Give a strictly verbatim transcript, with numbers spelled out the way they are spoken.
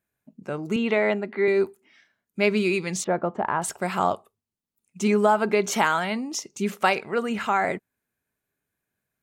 the leader in the group. Maybe you even struggle to ask for help. Do you love a good challenge? Do you fight really hard?